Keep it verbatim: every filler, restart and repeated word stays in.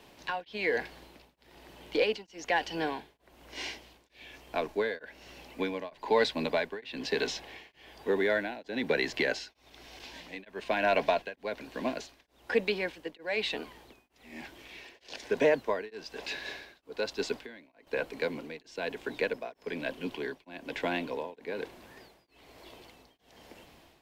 Out here. The agency's got to know. Out where? We went off course when the vibrations hit us. Where we are now is anybody's guess. They may never find out about that weapon from us. Could be here for the duration. Yeah. The bad part is that with us disappearing like that, the government may decide to forget about putting that nuclear plant in the triangle altogether.